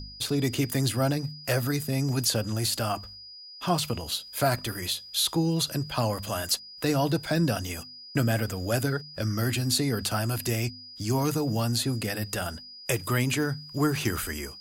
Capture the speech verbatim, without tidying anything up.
to keep things running, everything would suddenly stop. Hospitals, factories, schools, and power plants, they all depend on you. No matter the weather, emergency, or time of day, you're the ones who get it done. At Grainger, we're here for you